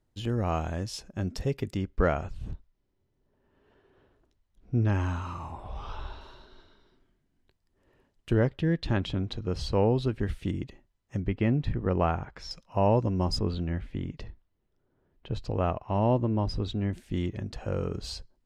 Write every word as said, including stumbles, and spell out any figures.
Close your eyes and take a deep breath. Now, direct your attention to the soles of your feet and begin to relax all the muscles in your feet. Just allow all the muscles in your feet and toes